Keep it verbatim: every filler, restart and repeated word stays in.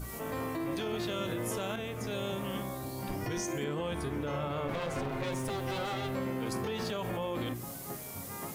durch alle Zeiten. Du bist mir heute nah, warst du gestern da, wirst mich auch morgen